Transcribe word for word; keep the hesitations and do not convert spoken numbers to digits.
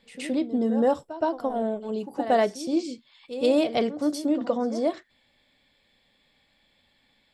tulipes ne meurent pas quand on les coupe à la tige et elles continuent de grandir